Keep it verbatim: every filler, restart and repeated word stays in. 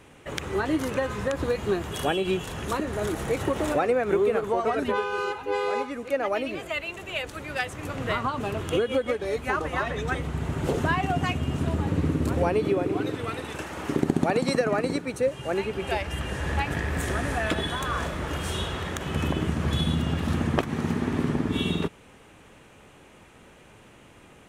वानी जी just wait ma'am. वानी जी वानी एक फोटो। वानी मैम रुकिए ना, फोटो करते हैं। वानी जी रुकिए ना, वानी जी heading to the airport, you guys can come there। हां मैडम वेट वेट वेट एक photo. Bye row, thank you so much. वानी जी वानी जी वानी जी वानी जी इधर, वानी जी पीछे, वानी जी पीछे। थैंक यू वानी मैम।